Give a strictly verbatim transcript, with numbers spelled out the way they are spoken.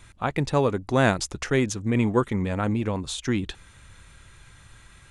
I can tell at a glance the trades of many working men I meet on the street.